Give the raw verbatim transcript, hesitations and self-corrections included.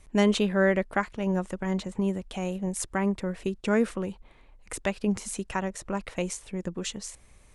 Then she heard a crackling of the branches near the cave and sprang to her feet joyfully, expecting to see Kadok's black face through the bushes.